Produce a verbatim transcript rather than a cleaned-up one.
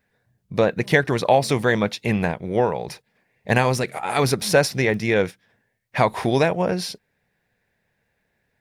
but the character was also very much in that world. And I was like, I was obsessed with the idea of how cool that was.